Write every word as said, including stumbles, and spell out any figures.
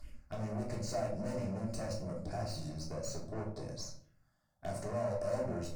I mean, we could cite many New Testament passages that support this. After all, elders